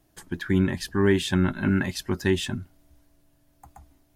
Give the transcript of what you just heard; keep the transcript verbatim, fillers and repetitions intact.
between exploration and exploitation.